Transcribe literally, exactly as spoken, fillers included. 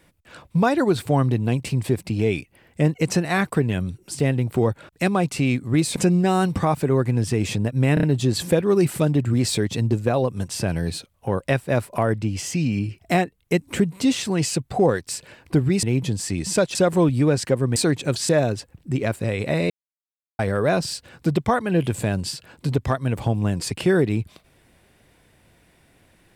MITRE was formed in nineteen fifty-eight, and it's an acronym standing for M I T Research. It's a nonprofit organization that manages federally funded research and development centers, or F F R D C, and it traditionally supports the research agencies, such as several U S government research of S A S, the F A A, I R S, the Department of Defense, the Department of Homeland Security,